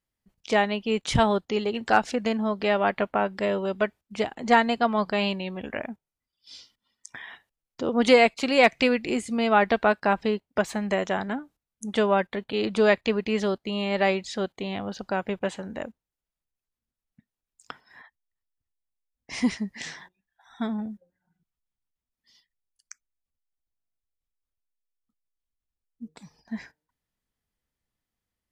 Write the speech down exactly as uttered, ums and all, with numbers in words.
जाने की इच्छा होती, लेकिन काफ़ी दिन हो गया वाटर पार्क गए हुए, बट जा, जाने का मौका ही नहीं मिल रहा है। तो मुझे एक्चुअली एक्टिविटीज़ में वाटर पार्क काफ़ी पसंद है जाना। जो वाटर की जो एक्टिविटीज़ होती हैं, राइड्स होती हैं, वो सब काफ़ी पसंद है। हाँ।